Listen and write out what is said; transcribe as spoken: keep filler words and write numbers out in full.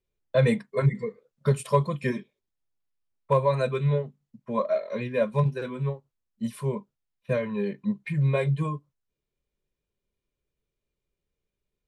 Ah mais ouais, mais quand quand tu te rends compte que pour avoir un abonnement, pour a arriver à vendre des abonnements, il faut faire une, une pub McDo.